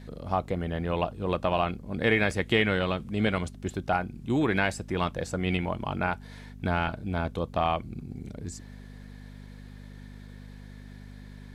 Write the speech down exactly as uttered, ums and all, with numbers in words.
hakeminen, jolla, jolla tavallaan on erinäisiä keinoja, joilla nimenomaan pystytään juuri näissä tilanteissa minimoimaan nämä, nämä, nämä tuota,